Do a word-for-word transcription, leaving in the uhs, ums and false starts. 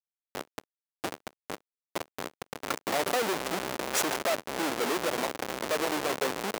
En fin de compte, ce stade couvre légèrement, favorisant ainsi